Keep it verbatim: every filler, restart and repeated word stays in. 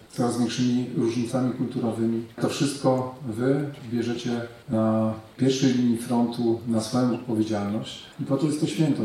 coraz większymi różnicami kulturowymi. To wszystko Wy bierzecie na pierwszej linii frontu na swoją odpowiedzialność i po to jest to święto.